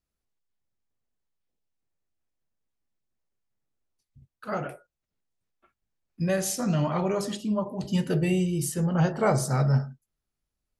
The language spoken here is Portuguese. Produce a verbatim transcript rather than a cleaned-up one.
Cara, nessa não. Agora eu assisti uma curtinha também semana retrasada.